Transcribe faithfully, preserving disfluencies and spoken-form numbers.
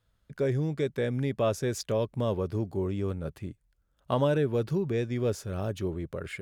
કહ્યું કે તેમની પાસે સ્ટોકમાં વધુ ગોળીઓ નથી. અમારે વધુ બે દિવસ રાહ જોવી પડશે.